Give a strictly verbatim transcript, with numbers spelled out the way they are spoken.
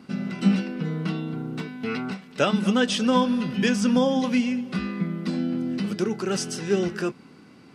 Там в ночном безмолвии вдруг расцвел кап